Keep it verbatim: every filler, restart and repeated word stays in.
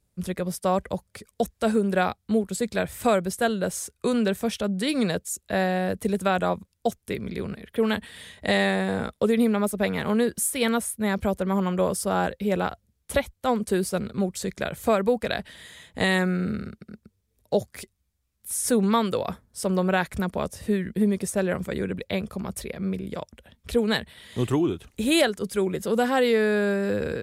trycka på start och åttahundra motorcyklar förbeställdes under första dygnet eh, till ett värde av åttio miljoner kronor. Eh, och det är en himla massa pengar. Och nu senast när jag pratade med honom då så är hela tretton tusen motorcyklar förbokade. Eh, och summan då som de räknar på att hur, hur mycket säljer de för, jo det blir en komma tre miljarder kronor. Otroligt. Helt otroligt. Och det här är ju